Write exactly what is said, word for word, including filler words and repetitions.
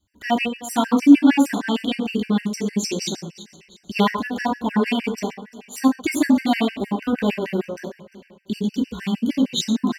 കഥ സാധുവായ സഹായിക്കാൻ തീരുമാനിച്ചതിനു ശേഷം യാത്രക്കാർ കൊള്ളയടിച്ച സത്യസന്ധരായ ഓട്ടോ ഡ്രൈവറുകൾക്ക് എനിക്ക് ഭയങ്കര വിഷമമാണ്.